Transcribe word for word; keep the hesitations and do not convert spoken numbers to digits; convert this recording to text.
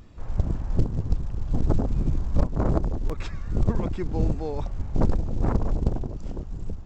Rocky Balboa.